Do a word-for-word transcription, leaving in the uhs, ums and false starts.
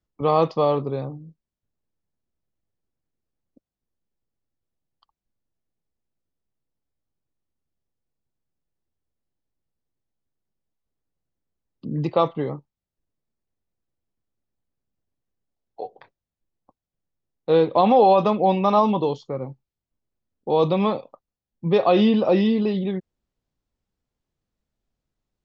Rahat vardır yani. DiCaprio. O- Evet, ama o adam ondan almadı Oscar'ı. O adamı ve ayı ayıyla ilgili